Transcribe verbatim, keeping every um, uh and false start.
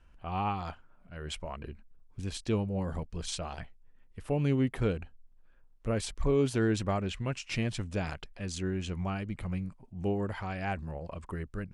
Ah, I responded, with a still more hopeless sigh. If only we could. But I suppose there is about as much chance of that as there is of my becoming Lord High Admiral of Great Britain.